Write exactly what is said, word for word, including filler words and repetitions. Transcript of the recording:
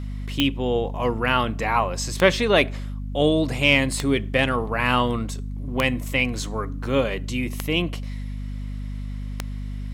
people around Dallas, especially like old hands who had been around when things were good. Do you think